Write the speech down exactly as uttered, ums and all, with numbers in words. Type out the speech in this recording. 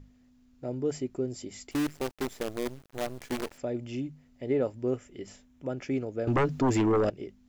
Number sequence IS T four two seven one three eight five G and Date of birth IS thirteen November two Zero one eight